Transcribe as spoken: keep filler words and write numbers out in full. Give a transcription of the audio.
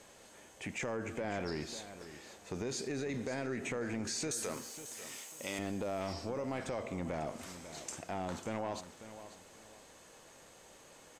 to charge batteries. So this is a battery charging system. And uh, what am I talking about? Uh, it's been a while.